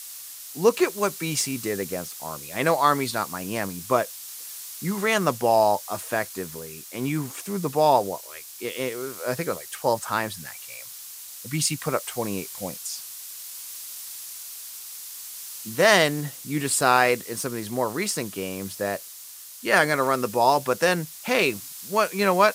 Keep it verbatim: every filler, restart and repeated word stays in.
look at what B C did against Army. I know Army's not Miami, but you ran the ball effectively, and you threw the ball, what, like, it, it, I think it was like twelve times in that game. B C put up twenty-eight points. Then you decide in some of these more recent games that, yeah, I'm going to run the ball, but then, hey, what, you know what?